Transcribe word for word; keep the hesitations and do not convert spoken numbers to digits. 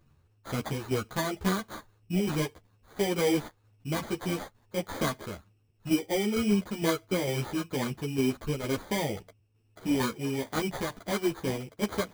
such as your contacts, music, photos, messages, et cetera. You only need to mark those you're going to move to another phone. Here, you will uncheck everything except